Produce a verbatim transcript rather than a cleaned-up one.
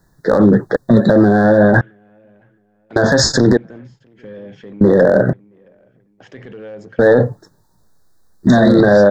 اقول لك كانت انا انا فاشل جدا في في اني افتكر ذكريات. كان ايوه